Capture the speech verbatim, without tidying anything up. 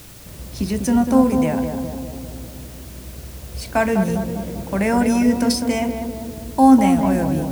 記述の通りである。しかるにこれを理由として法然及び